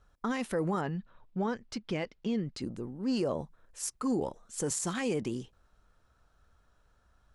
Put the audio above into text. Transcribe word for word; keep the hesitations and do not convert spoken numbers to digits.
I, for one, want to get into the real school society.